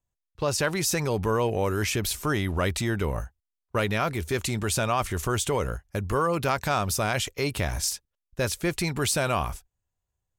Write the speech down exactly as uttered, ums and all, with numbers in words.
Plus, every single Burrow order ships free right to your door. Right now, get fifteen percent off your first order at burrow.com slash ACAST. That's fifteen percent off.